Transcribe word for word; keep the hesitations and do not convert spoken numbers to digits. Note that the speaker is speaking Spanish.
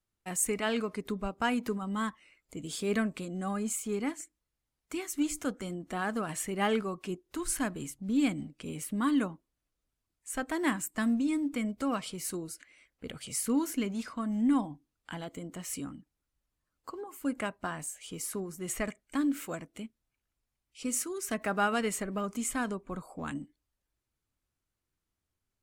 hacer algo que tu papá y tu mamá te dijeron que no hicieras? ¿Te has visto tentado a hacer algo que tú sabes bien que es malo? Satanás también tentó a Jesús, pero Jesús le dijo no a la tentación. ¿Cómo fue capaz Jesús de ser tan fuerte? Jesús acababa de ser bautizado por Juan.